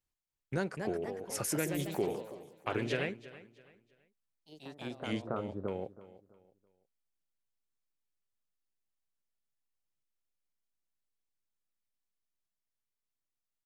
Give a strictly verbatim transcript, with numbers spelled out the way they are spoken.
なんかこう、さすがに一個あるんじゃない？いい感じの。